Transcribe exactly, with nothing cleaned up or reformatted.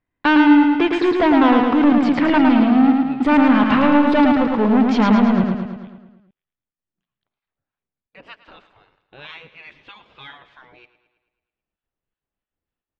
आं टेक्स रिटार्नाव गोरोन्थि खालामनायनि जानो हाथाव जाहोनफोरखौ मिथियामोन।